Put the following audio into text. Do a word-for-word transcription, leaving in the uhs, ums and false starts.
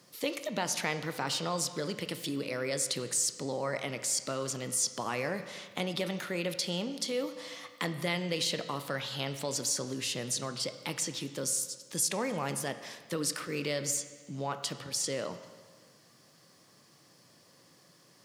I think the best trend professionals really pick a few areas to explore and expose and inspire any given creative team to, and then they should offer handfuls of solutions in order to execute those the storylines that those creatives want to pursue.